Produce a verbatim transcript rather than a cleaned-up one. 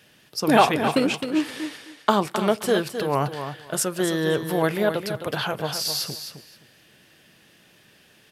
som ja, försvinner ja. först. Alternativt då, alltså vi, vår ledartrupp, och det här var så